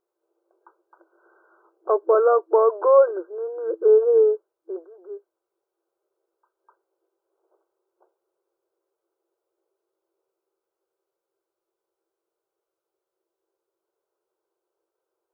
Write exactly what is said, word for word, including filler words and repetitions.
Ọ̀pọ̀lọpọ̀ góòlù nínú eré ìdíje.